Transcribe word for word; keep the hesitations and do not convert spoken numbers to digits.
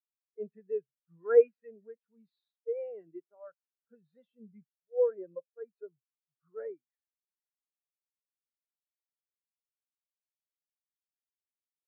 into this grace in which we stand. It's our position before Him, a place of grace.